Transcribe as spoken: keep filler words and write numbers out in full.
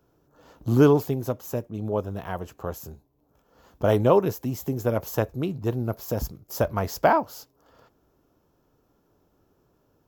Little things upset me more than the average person. But I noticed these things that upset me didn't upset, upset my spouse.